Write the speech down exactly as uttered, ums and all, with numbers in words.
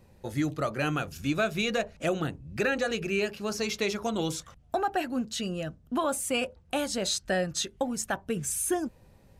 Ouvir o programa Viva a Vida é uma grande alegria que você esteja conosco. Uma perguntinha. Você é gestante ou está pensando